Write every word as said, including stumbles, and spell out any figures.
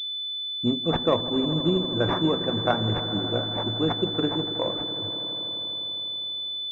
Impostò quindi la sua campagna estiva su questo presupposto.